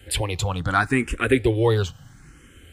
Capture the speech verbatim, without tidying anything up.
twenty twenty. But I think I think the Warriors